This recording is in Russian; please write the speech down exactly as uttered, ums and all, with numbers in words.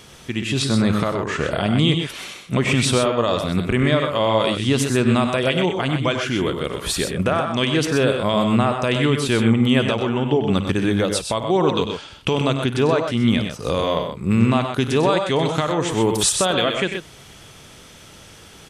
перечисленные хорошие, они очень своеобразные. Например, если на Тойоте, они, они большие, во-первых, все, да, но если на Тойоте мне довольно удобно передвигаться по городу, то на Кадиллаке нет. На Кадиллаке он хорош, вы вот встали, вообще